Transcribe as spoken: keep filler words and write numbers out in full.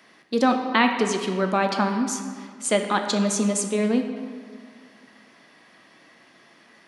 "You don't act as if you were by times," said Aunt Jamesina severely.